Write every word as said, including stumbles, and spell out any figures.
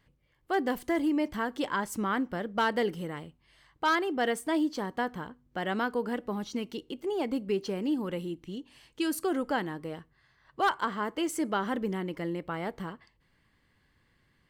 वह दफ्तर ही में था कि आसमान पर बादल घिर आए। पानी बरसना ही चाहता था, पर रमा को घर पहुंचने की इतनी अधिक बेचैनी हो रही थी कि उसको रुका ना गया। वह अहाते से बाहर भी ना निकलने पाया था